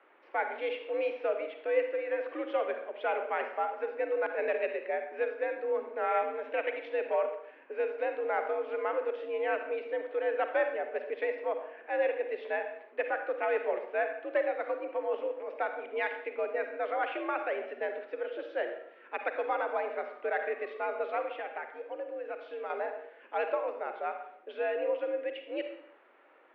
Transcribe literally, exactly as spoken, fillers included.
Fakt, gdzieś umiejscowić, to jest to jeden z kluczowych obszarów państwa ze względu na energetykę, ze względu na strategiczny port, ze względu na to, że mamy do czynienia z miejscem, które zapewnia bezpieczeństwo energetyczne de facto całej Polsce. Tutaj na zachodnim Pomorzu w ostatnich dniach i tygodniach zdarzała się masa incydentów w cyberprzestrzeni. Atakowana była infrastruktura krytyczna, zdarzały się ataki, one były zatrzymane, ale to oznacza, że nie możemy być nie